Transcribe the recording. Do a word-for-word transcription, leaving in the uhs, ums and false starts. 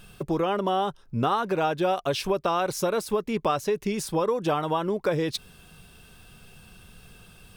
પુરાણમાં, નાગ રાજા અશ્વતાર સરસ્વતી પાસેથી સ્વરો જાણવાનું કહે છે.